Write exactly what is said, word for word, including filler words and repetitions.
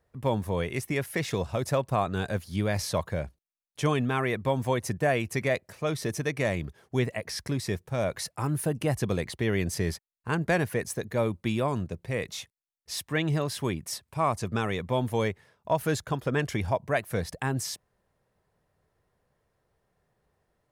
Bonvoy is the official hotel partner of U S Soccer. Join Marriott Bonvoy today to get closer to the game with exclusive perks, unforgettable experiences, and benefits that go beyond the pitch. Spring Hill Suites, part of Marriott Bonvoy, offers complimentary hot breakfast and